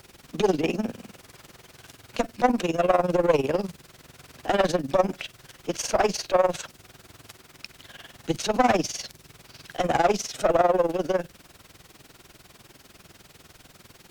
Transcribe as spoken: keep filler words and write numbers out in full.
building kept bumping along the rail, and as it bumped, it sliced off bits of ice, and ice fell all over the